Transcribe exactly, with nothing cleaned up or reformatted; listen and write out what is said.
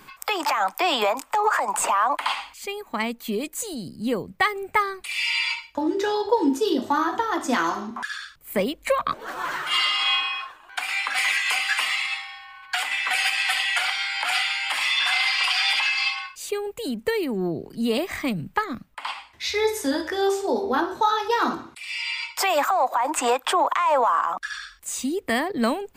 队长队员都很强，身怀绝技有担当，同舟共济划大桨，贼壮。兄弟队伍也很棒，诗词歌赋玩花样，最后环节筑爱网，齐德龙